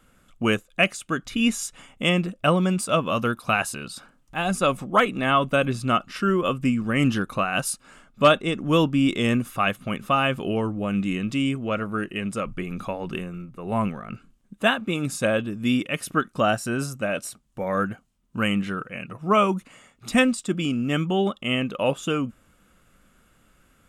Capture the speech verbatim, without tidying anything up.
with expertise and elements of other classes. As of right now, that is not true of the Ranger class, but it will be in five point five or one D and D, whatever it ends up being called in the long run. That being said, the expert classes, that's Bard, Ranger, and Rogue, tend to be nimble and also